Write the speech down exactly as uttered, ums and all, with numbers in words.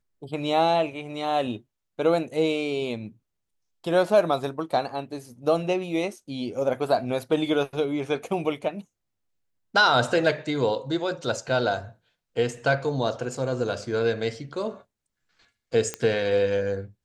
Qué genial, qué genial. Pero bueno, eh, quiero saber más del volcán. Antes, ¿dónde vives? Y otra cosa, ¿no es peligroso vivir cerca de un volcán? No, está inactivo. Vivo en Tlaxcala. Está como a tres horas de la Ciudad de México. Este.